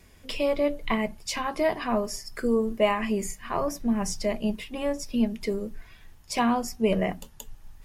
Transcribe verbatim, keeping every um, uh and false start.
Located at Charterhouse School where his housemaster introduced him to Charles Willem.